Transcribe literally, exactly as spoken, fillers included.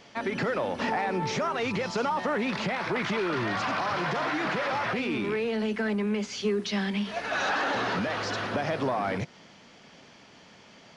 Happy Colonel, and Johnny gets an offer he can't refuse on W K R P. I'm really going to miss you, Johnny. Next, the headline.